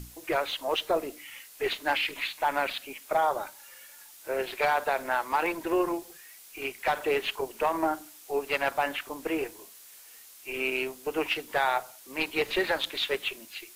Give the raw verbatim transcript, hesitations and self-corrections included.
pokiaľ sme ostali bez našich stanarských práva. Zgrada na Marindvoru i katedrskog doma ovdje na Banjskom brijegu. I budući da mi djecezanski svećenici